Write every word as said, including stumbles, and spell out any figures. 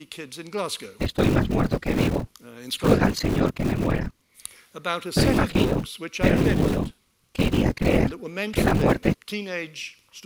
kids in Glasgow. Estoy más muerto que vivo. Uh, in Scotland. Al Señor que me muera. About a set of books which I invented. Quería creer that were meant que la muerte teenage